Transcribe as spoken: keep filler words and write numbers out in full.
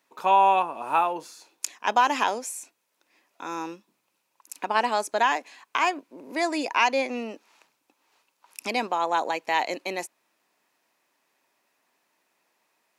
car, a house? I bought a house. Um, I bought a house, but I, I really, I didn't, I didn't ball out like that. In, in a